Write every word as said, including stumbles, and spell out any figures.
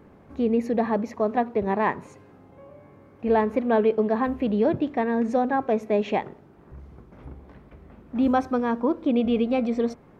kini sudah habis kontrak dengan Rans. Dilansir melalui unggahan video di kanal Zona PlayStation, Dimas mengaku kini dirinya justru